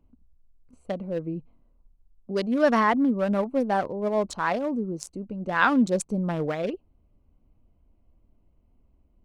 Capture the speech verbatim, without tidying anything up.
said Hervey. "Would you have had me run over that little child who was stooping down just in my way?"